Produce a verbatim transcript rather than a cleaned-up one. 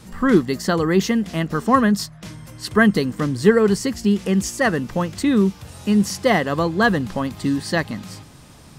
proved acceleration and performance, sprinting from zero to sixty in seven point two instead of eleven point two seconds.